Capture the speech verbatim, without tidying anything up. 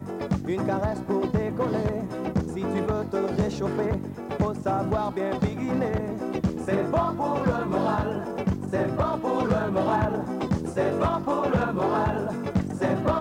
Une caresse pour décoller, si tu veux te réchauffer, faut savoir bien biguiner. C'est bon pour le moral, c'est bon pour le moral, c'est bon pour le moral, c'est bon.